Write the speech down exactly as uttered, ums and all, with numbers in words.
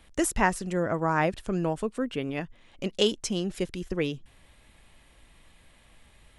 This passenger arrived from Norfolk, Virginia in eighteen fifty-three.